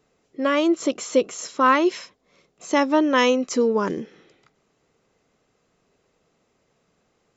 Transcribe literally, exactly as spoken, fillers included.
nine six six five seven nine two one